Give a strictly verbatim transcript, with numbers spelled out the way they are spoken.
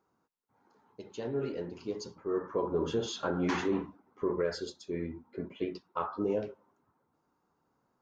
It generally indicates a poor prognosis and usually progresses to complete apnea.